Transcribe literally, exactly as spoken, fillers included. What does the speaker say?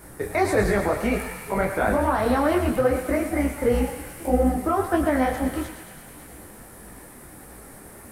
Esse exemplo aqui, como é que tá? Vamos lá, ele é um M dois três três três com, pronto para internet com kit